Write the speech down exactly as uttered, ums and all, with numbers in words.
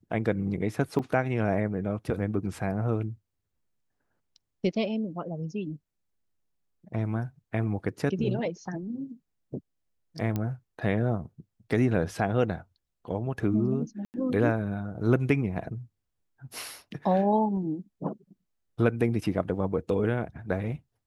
Anh cần những cái chất xúc tác như là em để nó trở nên bừng sáng hơn. Thế thế em được gọi là cái gì nhỉ? Em á, em là một cái chất. Cái gì nó lại sáng? Em á, thế là cái gì là sáng hơn à? Có một thứ, Ừ, sáng hơn đấy ấy. là lân tinh chẳng hạn. Ồ, Lân tinh thì chỉ gặp được vào buổi tối đó ạ. Đấy.